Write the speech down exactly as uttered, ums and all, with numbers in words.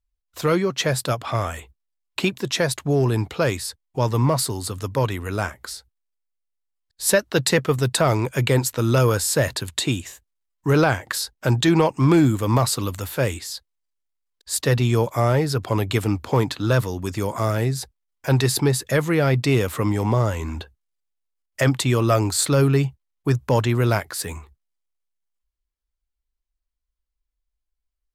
Throw your chest up high. Keep the chest wall in place while the muscles of the body relax. Set the tip of the tongue against the lower set of teeth. Relax and do not move a muscle of the face. Steady your eyes upon a given point level with your eyes and dismiss every idea from your mind. Empty your lungs slowly with body relaxing.